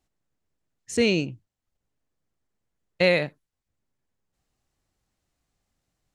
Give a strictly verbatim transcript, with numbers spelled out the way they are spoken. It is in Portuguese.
Sim, é.